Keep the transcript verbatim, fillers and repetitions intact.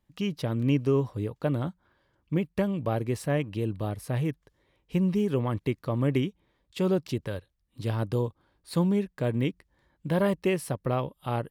ᱠᱤ ᱪᱟᱸᱫᱽᱱᱤ ᱫᱚ ᱦᱳᱭᱳᱜ ᱠᱟᱱᱟ ᱢᱤᱫᱴᱟᱝ ᱵᱟᱨᱜᱮᱥᱟᱭ ᱜᱮᱞ ᱵᱟᱨ ᱥᱟᱹᱦᱤᱛ ᱦᱤᱱᱫᱤ ᱨᱳᱢᱟᱱᱴᱤᱠ ᱠᱚᱢᱮᱰᱤ ᱪᱚᱞᱚᱛ ᱪᱤᱛᱟᱹᱨ ᱡᱟᱦᱟᱸ ᱫᱚ ᱥᱚᱢᱤᱨ ᱠᱟᱨᱱᱤᱠ ᱫᱟᱨᱟᱭ ᱛᱮ ᱥᱟᱯᱲᱟᱣ ᱟᱨ